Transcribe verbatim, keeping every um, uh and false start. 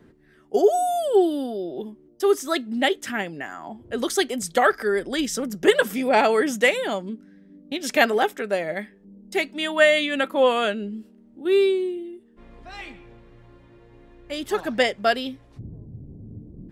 Ooh! So it's like nighttime now. It looks like it's darker at least, so it's been a few hours, damn. He just kind of left her there. Take me away, unicorn. Whee! Hey, you took oh. a bit, buddy.